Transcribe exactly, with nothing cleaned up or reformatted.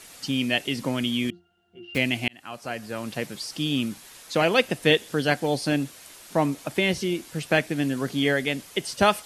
team that is going to use a Shanahan outside zone type of scheme. So I like the fit for Zach Wilson. From a fantasy perspective in the rookie year, again, it's tough